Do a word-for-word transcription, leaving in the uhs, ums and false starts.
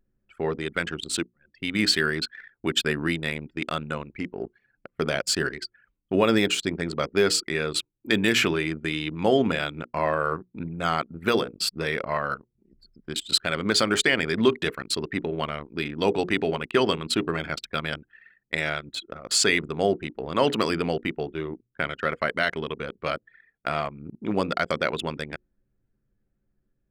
for the Adventures of Superman T V series, which they renamed The Unknown People for that series. But one of the interesting things about this is initially the Mole Men are not villains. They are, it's just kind of a misunderstanding. They look different, so the people want to, the local people want to kill them, and Superman has to come in and uh, save the Mole People. And ultimately, the Mole People do kind of try to fight back a little bit. But um, one, I thought that was one thing